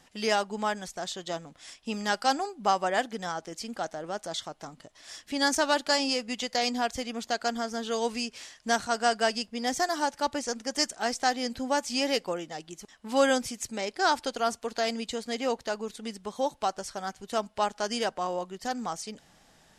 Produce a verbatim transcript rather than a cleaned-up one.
լիագումար նստաշրջանում։ Հիմնականում բավարար գնահատեցին կատարված աշխատանքը։ Ֆինանսավարկային եւ բյուջետային հարցերի մշտական հանձնաժողովի նախագահ Գագիկ Մինասյանը հատկապես ընդգծեց այս տարի ընդունված երեք օրինագիծ, որոնցից մեկը ավտոտրանսպորտային միջոցների օգտագործումից բխող պատասխանատվության պարտադիր ապահովագրության մասին